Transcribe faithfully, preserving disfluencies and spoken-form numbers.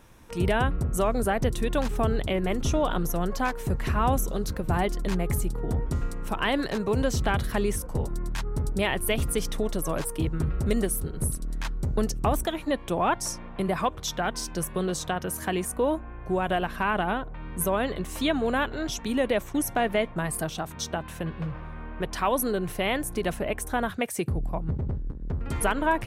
Glieder sorgen seit der Tötung von El Mencho am Sonntag für Chaos und Gewalt in Mexiko. Vor allem im Bundesstaat Jalisco. Mehr als sechzig Tote soll es geben, mindestens. Und ausgerechnet dort, in der Hauptstadt des Bundesstaates Jalisco, Guadalajara, sollen in vier Monaten Spiele der Fußball-Weltmeisterschaft stattfinden. Mit tausenden Fans, die dafür extra nach Mexiko kommen. Sandra